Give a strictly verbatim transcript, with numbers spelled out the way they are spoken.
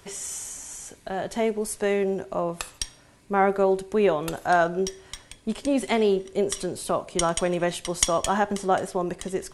This, uh, a tablespoon of marigold bouillon. Um, you can use any instant stock you like or any vegetable stock. I happen to like this one because it's